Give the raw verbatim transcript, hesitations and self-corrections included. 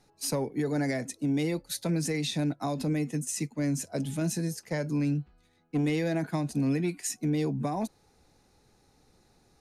So you're going to get email customization, automated sequence, advanced scheduling, email and account analytics, email bounce